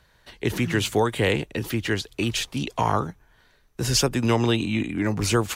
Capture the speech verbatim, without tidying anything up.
It features four K. It features H D R. This is something normally you, you know reserved